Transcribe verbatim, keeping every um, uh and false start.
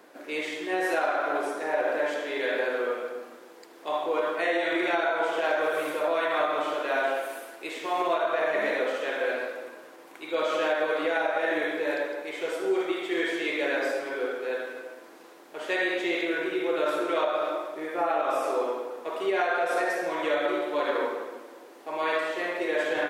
és ne zárkózz el testvéred elől. Akkor eljön világosságod, mint a hajnalhasadás, és hamar beheged a sebed. Igazságod jár előtted, és az Úr dicsősége lesz mögötted. Ha segítségül hívod az Urat, ő válaszol. Ha kiáltasz, ezt mondja, itt vagyok. Ha majd senkire sem